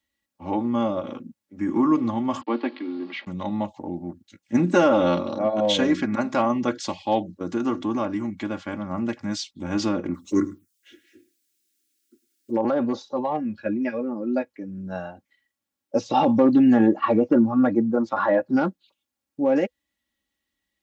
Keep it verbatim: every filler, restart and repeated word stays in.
هُم بيقولوا إن هُم أخواتك اللي مش من أمك وأبوك. أنت آه. شايف إن أنت عندك صحاب تقدر تقول عليهم كده فعلًا، عندك ناس بهذا القُرب؟ والله بُص طبعًا خلّيني أولًا أقول لك إن الصحاب برضه من الحاجات المهمة جدًا في حياتنا، ولكن